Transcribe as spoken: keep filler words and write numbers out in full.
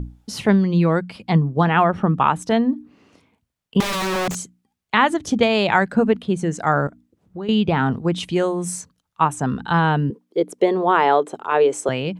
from New York and one hour from Boston. And as of today, our COVID cases are way down, which feels awesome. Um, it's been wild, obviously.